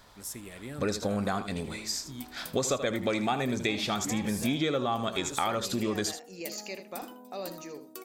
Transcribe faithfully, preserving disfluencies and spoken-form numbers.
but it's going down anyways. What's up, everybody? My name is Deshaun Stevens. D J Lalama is out of studio this